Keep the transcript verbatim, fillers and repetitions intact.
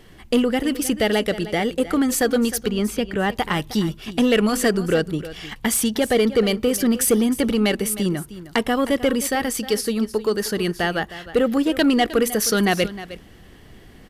En lugar de visitar la capital, he comenzado mi experiencia croata aquí, en la hermosa Dubrovnik, así que aparentemente es un excelente primer destino. Acabo de aterrizar, así que estoy un poco desorientada, pero voy a caminar por esta zona a ver...